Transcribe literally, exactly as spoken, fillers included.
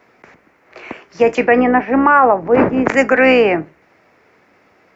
я тебя не нажимала выйди из игры